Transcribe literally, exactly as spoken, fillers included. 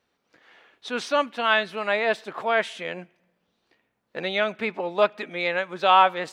So sometimes when I asked a question, and the young people looked at me, and it was obvious